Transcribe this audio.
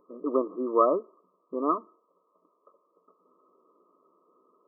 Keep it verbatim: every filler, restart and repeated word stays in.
when he was, you know.